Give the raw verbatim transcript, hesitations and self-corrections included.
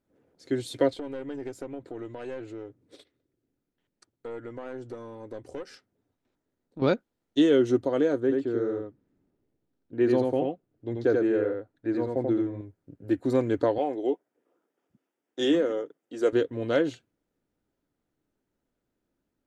Parce que je suis parti en Allemagne récemment pour le mariage, euh, euh, le mariage d'un d'un proche. Ouais, Et euh, je parlais avec avec euh, euh, les les enfants. enfants. Donc Donc il y il y avait avait euh, euh, les les enfants enfants de, de... des cousins de mes parents, en gros. Et euh, ils avaient mon âge.